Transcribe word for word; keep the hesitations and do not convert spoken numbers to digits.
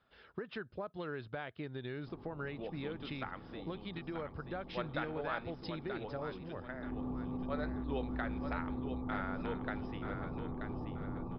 Richard Plepler is back in the news, the former H B O chief, looking to do a production deal with Apple T V. Tell us more. เพราะฉะนั้นรวมกันสามรวมกันสี่